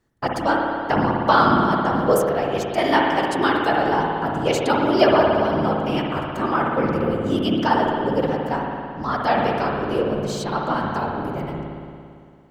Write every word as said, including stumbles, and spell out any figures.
ಅಥವಾ ತಮ್ಮ ಅಪ್ಪ ಅಮ್ಮ ತಮಗೋಸ್ಕರ ಎಷ್ಟೆಲ್ಲ ಖರ್ಚು ಮಾಡ್ತಾರಲ್ಲ ಅದು ಎಷ್ಟು ಅಮೂಲ್ಯವಾದ್ದು ಅನ್ನೋದನ್ನೇ ಅರ್ಥ ಮಾಡ್ಕೊಳ್ತಿರೋ ಈಗಿನ ಕಾಲದ ಹುಡುಗರ ಹತ್ರ ಮಾತಾಡಬೇಕಾಗುವುದೇ ಒಂದು ಶಾಪ ಅಂತ ಆಗೋಗಿದೆ ನನಗೆ.